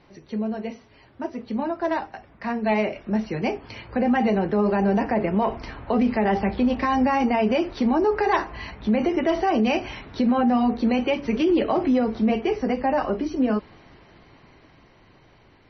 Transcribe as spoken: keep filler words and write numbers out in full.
着物です。まず着物から考えますよね。これまでの動画の中でも帯から先に考えないで着物から決めてくださいね。着物を決めて次に帯を決めてそれから帯締めを